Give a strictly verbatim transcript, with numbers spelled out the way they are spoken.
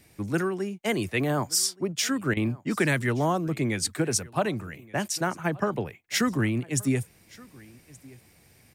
literally anything else. With TruGreen, you can have your lawn looking as good as a putting green. That's not hyperbole. TruGreen is the